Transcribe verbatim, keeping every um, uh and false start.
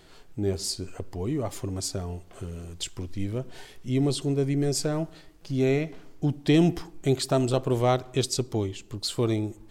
nesse apoio à formação uh, desportiva, e uma segunda dimensão que é o tempo em que estamos a aprovar estes apoios, porque se forem